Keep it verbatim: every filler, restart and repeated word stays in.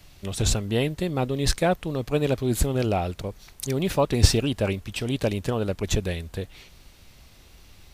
Nello stesso ambiente, ma ad ogni scatto uno prende la posizione dell'altro e ogni foto è inserita, rimpicciolita all'interno della precedente.